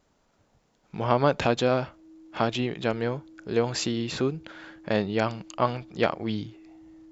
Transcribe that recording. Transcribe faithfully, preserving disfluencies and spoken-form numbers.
Mohamed Taji Haji Jamil Leong Yee Soo and Yang Ng Yak Whee